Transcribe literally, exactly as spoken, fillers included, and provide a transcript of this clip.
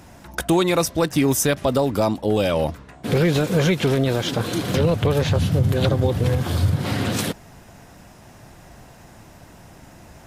Кто не расплатился по долгам Лео? Жить, жить уже не за что. Жена тоже сейчас безработная.